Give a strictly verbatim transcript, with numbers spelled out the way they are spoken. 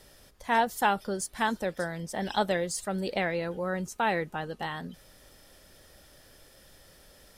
Tav Falco's Panther Burns and others from the area were inspired by the band.